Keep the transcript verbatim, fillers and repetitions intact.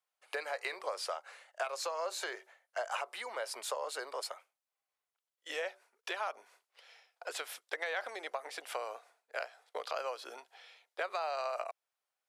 den har ændret sig. Er der så også, har biomassen så også ændret sig? Ja, det har den. Altså, dengang jeg kom ind i branchen for ja, små tredive år siden, der var